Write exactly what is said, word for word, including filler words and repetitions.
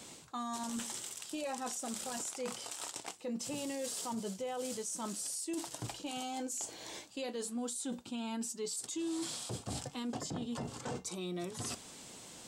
Um, here I have some plastic containers from the deli. There's some soup cans. Here there's more soup cans. There's two empty containers.